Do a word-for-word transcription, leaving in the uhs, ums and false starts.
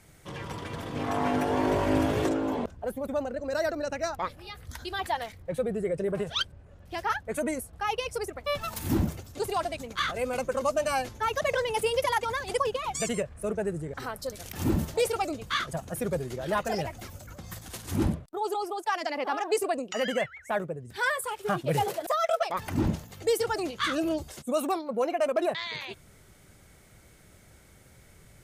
अरे सुबह सुबह मरने को मेरा ऑटो मिला था क्या? भैया डीमार्ट जाना है। एक सौ बीस दीजिएगा, चलिए बैठिए। क्या कहा? एक सौ बीस। काय के एक सौ बीस रुपए? दूसरी ऑटो देख लेंगे। अरे मैडम पेट्रोल बहुत महंगा है। काय का पेट्रोल महंगा? सीएनजी चलाते हो ना? ये देखो ये क्या है? ठीक है सौ रुपए दे दीजिएगा। हाँ चलेगा। बीस रुपए दूंगी। अच्छा अस्सी रुपए दे दीजिएगा। ये आपका मेरा रोज रोज रोज का आना जाना रहता है, मैं बीस रुपए दूंगी। अच्छा ठीक है साठ रुपए दे दीजिए। हाँ साठ रुपए चलो चलो साठ रुपए बीस रुपए दूंगी। सुबह सुबह बोनी का टाइम है, बढ़िया।